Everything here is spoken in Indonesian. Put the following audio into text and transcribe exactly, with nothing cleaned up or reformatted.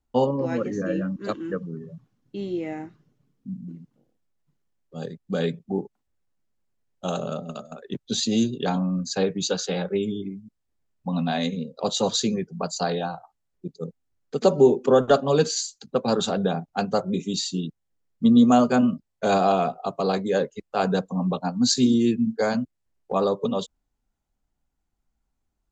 Itu Oh, aja iya sih. yang cup Mm-mm. ya Bu ya. Iya. Hmm. Baik, baik Bu. Uh, itu sih yang saya bisa sharing mengenai outsourcing di tempat saya gitu. Tetap Bu, product knowledge tetap harus ada antar divisi. Minimal kan uh, apalagi kita ada pengembangan mesin kan, walaupun